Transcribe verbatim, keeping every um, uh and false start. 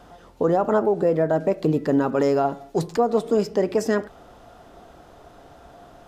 और यहाँ पर आपको गेट डाटा पे क्लिक करना पड़ेगा। उसके बाद दोस्तों इस तरीके से आप